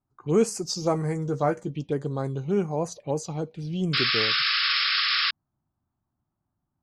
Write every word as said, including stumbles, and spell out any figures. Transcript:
größte zusammenhängende Waldgebiet der Gemeinde Hüllhorst außerhalb des Wiehengebirges.